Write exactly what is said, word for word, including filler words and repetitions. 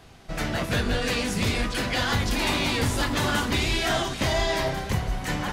My family's here to guide me. Yes, I'm gonna be okay.